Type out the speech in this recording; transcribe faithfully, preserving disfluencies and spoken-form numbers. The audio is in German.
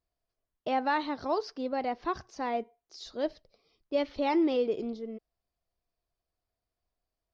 Er war Herausgeber der Fachzeitschrift "Der Fernmelde-Ingenieur".